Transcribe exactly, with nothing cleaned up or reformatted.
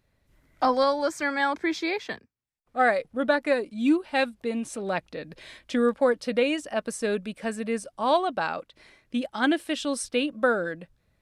A little listener mail appreciation. All right, Rebecca, you have been selected to report today's episode because it is all about the unofficial state bird,